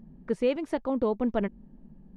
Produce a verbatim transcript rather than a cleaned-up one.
savings account open பண்ண